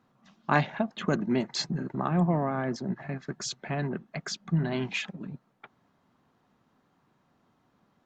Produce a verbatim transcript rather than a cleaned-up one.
I have to admit that my horizon has expanded exponentially.